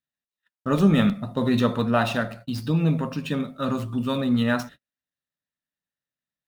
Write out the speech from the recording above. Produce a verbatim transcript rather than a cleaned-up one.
Rozumiem, odpowiedział Podlasiak i z dumnym poczuciem rozbudzonej niejasnej